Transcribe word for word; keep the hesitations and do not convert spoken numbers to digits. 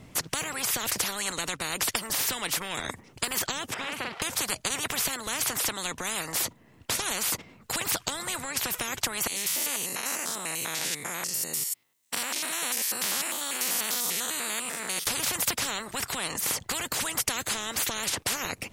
buttery soft Italian leather bags, and so much more. And is all priced at fifty to eighty percent less than similar brands. Plus, Quince only works with factories in Patience to come with Quince. Go to quince.com slash pack